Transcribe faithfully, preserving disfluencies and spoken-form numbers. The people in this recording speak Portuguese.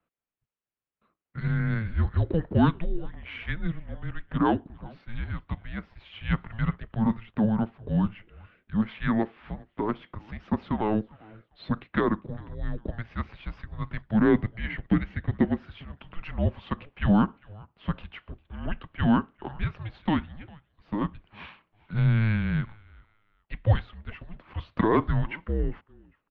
É, eu, eu concordo em gênero, número e grau com você. Eu também assisti a primeira temporada de Tower of God. Eu achei ela fantástica, sensacional. Só que, cara, quando eu comecei a assistir a segunda temporada, bicho, parecia que eu tava assistindo tudo de novo, só que pior. Só que, tipo, muito pior. A mesma historinha, sabe? É... E, pô, isso me deixou muito frustrado. Eu, tipo,